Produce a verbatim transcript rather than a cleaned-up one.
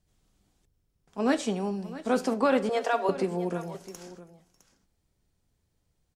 Он очень умный. Он очень Просто умный. в городе нет работы его уровня.